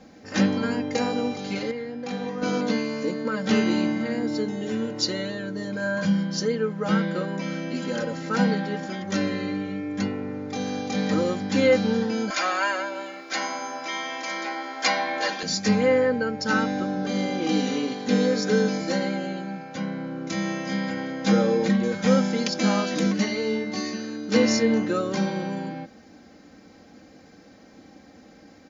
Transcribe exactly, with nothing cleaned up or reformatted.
Act like I don't care now. I think my hoodie has a new tear. Then I say to Rocco, you gotta find a different way of getting high than to stand on top of me. Here's the thing, bro, your hoofies cause me pain. Listen, go.